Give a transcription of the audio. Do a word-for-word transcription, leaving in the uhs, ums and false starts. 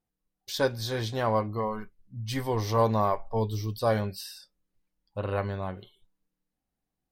Przedrzeźniała go dziwożona, podrzucając ramionami.